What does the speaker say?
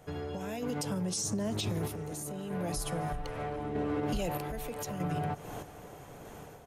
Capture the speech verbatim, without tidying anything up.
Why would Thomas snatch her from the same restaurant? He had perfect timing.